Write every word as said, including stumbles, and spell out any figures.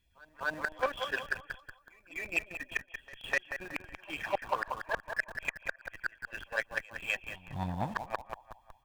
on your coach system, you need to just say who the key helper is like like the